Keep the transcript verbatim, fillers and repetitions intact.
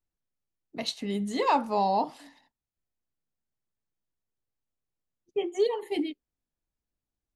Bah, je te l'ai dit avant. Je t'ai dit, on fait des...